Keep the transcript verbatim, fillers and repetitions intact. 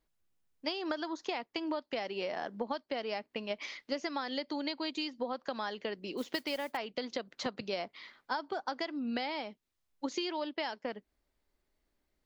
नहीं मतलब उसकी एक्टिंग बहुत प्यारी है यार, बहुत प्यारी एक्टिंग है। जैसे मान ले तूने कोई चीज बहुत कमाल कर दी, उस पे तेरा टाइटल छप छप गया है। अब अगर मैं उसी रोल पे आकर